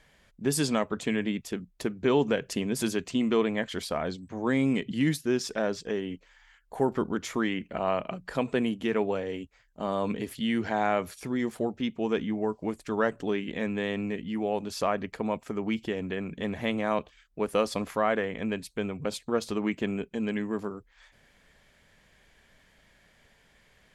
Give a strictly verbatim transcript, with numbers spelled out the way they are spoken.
this is an opportunity to to build that team. This is a team building exercise. Bring use this as a corporate retreat, uh, a company getaway. Um, if you have three or four people that you work with directly, and then you all decide to come up for the weekend and, and hang out with us on Friday, and then spend the rest, rest of the weekend in the New River.